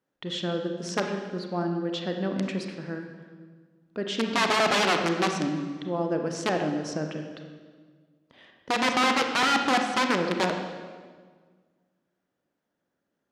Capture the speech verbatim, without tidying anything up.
to show that the subject was one which had no interest for her, but she did not listen to all that was said on the subject. There was neither any plus civil about